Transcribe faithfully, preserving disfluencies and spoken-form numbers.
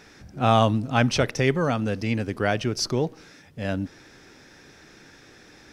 Um, I'm Chuck Tabor. I'm the Dean of the Graduate School, and